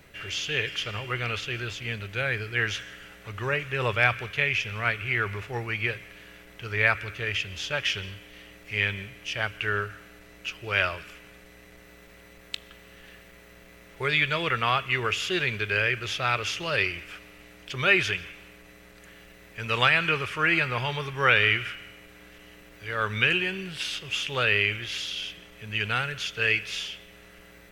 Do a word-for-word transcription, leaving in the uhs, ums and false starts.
Chapter six, and we're going to see this again today, that there's a great deal of application right here before we get to the application section in chapter twelve. Whether you know it or not, you are sitting today beside a slave. It's amazing. In the land of the free and the home of the brave, there are millions of slaves in the United States